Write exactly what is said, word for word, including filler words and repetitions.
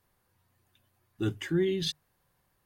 The trees